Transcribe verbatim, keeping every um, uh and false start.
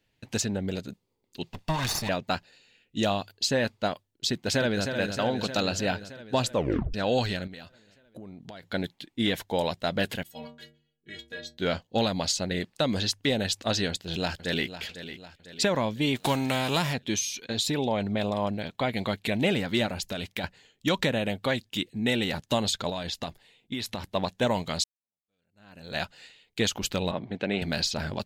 että sinne millä te tuutte pois sieltä. Ja se, että sitten selvitätte, että onko tällaisia vastaavia ohjelmia, kun vaikka nyt I F K:lla tämä Betrefolk-yhteistyö olemassa, niin tämmöisistä pienistä asioista se lähtee liikkeelle. Seuraavan viikon lähetys, silloin meillä on kaiken kaikkiaan neljä vierasta, eli Jokereiden kaikki neljä tanskalaista istahtavat Teron kanssa äärelle ja keskustellaan, miten ihmeessä he ovat